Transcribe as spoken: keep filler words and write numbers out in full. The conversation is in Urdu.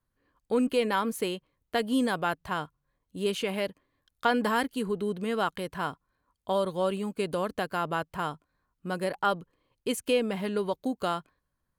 ان کے نام سے تگین آباد تھا یہ شہر قندھار کی حدود میں واقع تھا اور غوریوں کے دور تک آباد تھا مگر اب اس کے محل وقوع کا